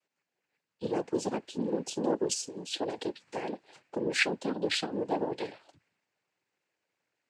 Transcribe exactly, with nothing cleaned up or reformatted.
Et il imposera qu'il ne monte négocier sur la capitale comme chanteur de charme baroudeur.